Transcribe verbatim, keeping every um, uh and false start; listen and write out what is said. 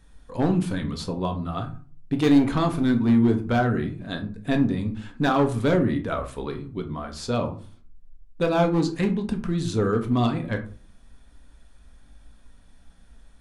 own famous alumni, beginning confidently with Barry and ending, now very doubtfully, with myself, that I was able to preserve my